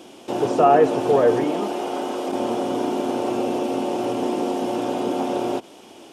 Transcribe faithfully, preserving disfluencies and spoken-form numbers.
the size before I ream.